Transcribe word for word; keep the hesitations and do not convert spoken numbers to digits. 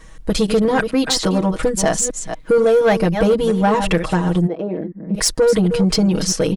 but he could not reach the little princess, who lay like a baby laughter cloud in the air, exploding continuously.